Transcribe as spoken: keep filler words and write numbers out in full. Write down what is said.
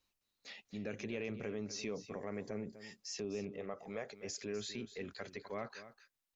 Indarkeriaren prebentzio programetan zeuden emakumeak, esklerosi elkartekoak...